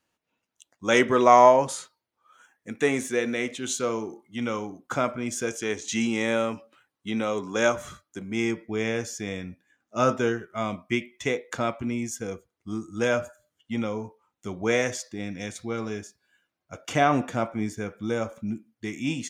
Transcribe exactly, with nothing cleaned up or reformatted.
labor laws, and things of that nature. So, you know, companies such as G M, you know, left the Midwest, and other um, big tech companies have left, you know, the West, and as well as accounting companies have left the East.